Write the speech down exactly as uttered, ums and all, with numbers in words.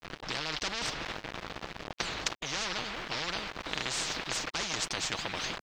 ya el altavoz, y ahora, ahora, es, es, ahí está ese ojo mágico.